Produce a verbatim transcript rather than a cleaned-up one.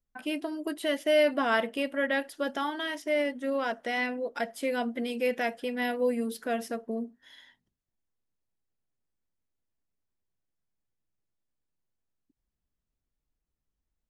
बाकी तुम कुछ ऐसे बाहर के प्रोडक्ट्स बताओ ना, ऐसे जो आते हैं वो अच्छी कंपनी के, ताकि मैं वो यूज कर सकूं।